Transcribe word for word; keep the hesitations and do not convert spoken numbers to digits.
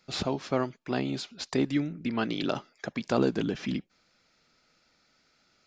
Southern Plains Stadium di Manila, capitale delle Filippine.